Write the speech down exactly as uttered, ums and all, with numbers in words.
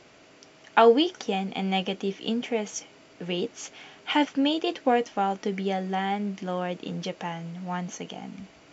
A weak yen and negative interest rates have made it worthwhile to be a landlord in Japan once again.